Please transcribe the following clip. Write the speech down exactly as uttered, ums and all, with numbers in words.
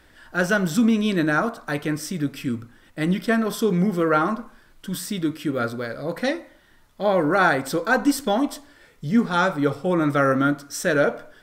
As I'm zooming in and out, I can see the cube. And you can also move around to see the cube as well, okay? All right, so at this point, you have your whole environment set up.